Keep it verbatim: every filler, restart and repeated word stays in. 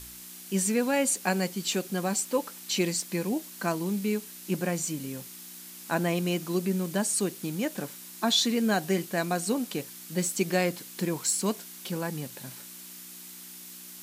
Извиваясь, она течет на восток через Перу, Колумбию и Бразилию. Она имеет глубину до сотни метров, а ширина дельты Амазонки достигает трехсот километров.